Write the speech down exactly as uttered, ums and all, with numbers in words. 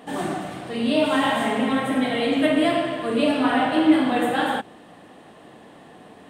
तो ये हमारा असेंडिंग आंसर ने अरेंज कर दिया और ये हमारा इन नंबर्स का